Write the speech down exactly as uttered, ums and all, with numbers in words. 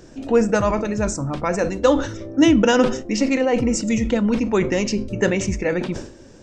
coisa da nova atualização, rapaziada. Então, lembrando, deixa aquele like nesse vídeo que é muito importante e também se inscreve aqui